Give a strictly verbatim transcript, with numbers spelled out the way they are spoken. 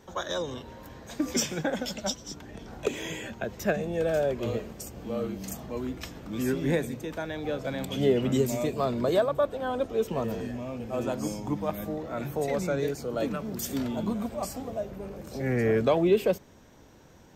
For Ellen. I'm telling you that again. But we, but we, we, we hesitate on them girls and them. Yeah, we hesitate, man. But yeah, a lot of things around the place, man. I was a good group of four and four was there, so like a good group of four, like. Yeah, don't we just.